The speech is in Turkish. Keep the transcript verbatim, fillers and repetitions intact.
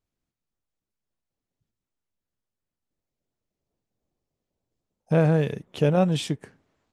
He he, Kenan Işık.